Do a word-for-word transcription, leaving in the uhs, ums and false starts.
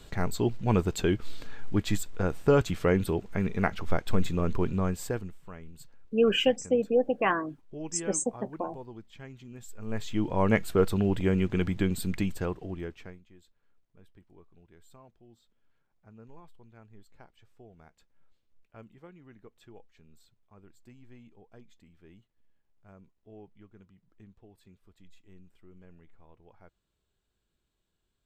cancel, one of the two, which is uh, thirty frames, or in actual fact twenty-nine point nine seven frames. You should see the other guy. Audio, I wouldn't bother with changing this unless you are an expert on audio and you're going to be doing some detailed audio changes. Most people work on audio samples. And then the last one down here is capture format. Um, you've only really got two options. Either it's D V or H D V, um, or you're going to be importing footage in through a memory card or what have you.